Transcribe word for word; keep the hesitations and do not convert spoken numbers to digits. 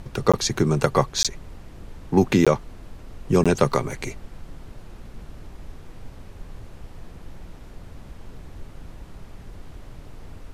kaksikymmentäkaksi. Lukija Jone Takamäki.